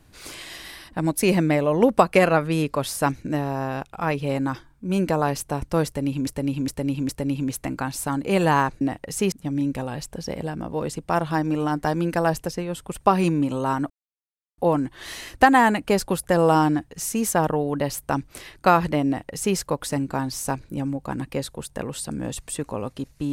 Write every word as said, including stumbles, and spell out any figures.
Mutta siihen meillä on lupa kerran viikossa ää, aiheena, minkälaista toisten ihmisten, ihmisten, ihmisten, ihmisten kanssa on elää siis, ja minkälaista se elämä voisi parhaimmillaan tai minkälaista se joskus pahimmillaan on. Tänään keskustellaan sisaruudesta kahden siskoksen kanssa ja mukana keskustelussa myös psykologi Pia